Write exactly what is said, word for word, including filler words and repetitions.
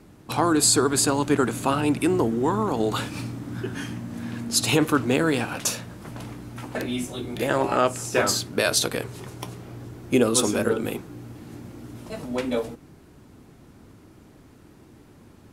Hardest service elevator to find in the world. Stanford Marriott. Down, up, down. What's best? Okay. You know this one better than me. They have a window.